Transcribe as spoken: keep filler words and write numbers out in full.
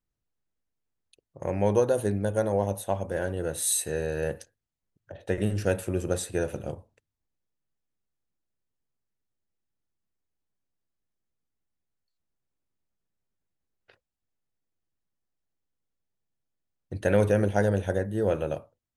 الموضوع ده في دماغي انا وواحد صاحبي يعني، بس آه، محتاجين شوية فلوس بس كده في الاول. انت ناوي تعمل حاجة من الحاجات دي ولا لا؟